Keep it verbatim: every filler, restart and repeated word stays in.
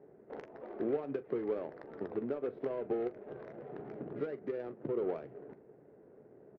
Wonderfully well. There's another slow ball. Dragged down, put away.